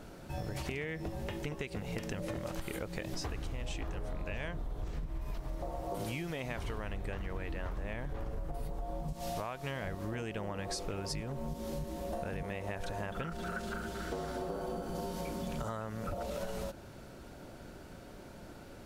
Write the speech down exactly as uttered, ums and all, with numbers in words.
Over here. I think they can hit them from up here. Okay, so they can't shoot them from there. You may have to run and gun your way down there. Wagner, I really don't want to expose you, but it may have to happen. Um,